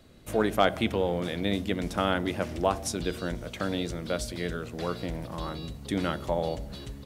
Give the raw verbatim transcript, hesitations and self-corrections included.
forty-five people in any given time. We have lots of different attorneys and investigators working on do not call